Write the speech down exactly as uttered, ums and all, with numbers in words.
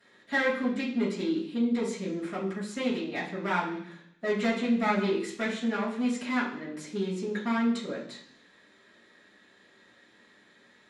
Clerical dignity hinders him from proceeding at a run, though judging by the expression of his countenance he is inclined to it.